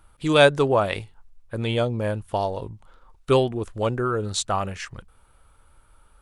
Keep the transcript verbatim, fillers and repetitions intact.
He led the way, and the young man followed, filled with wonder and astonishment.